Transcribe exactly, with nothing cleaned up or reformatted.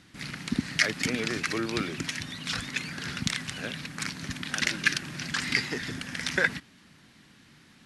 I think it is bulbuli. Huh?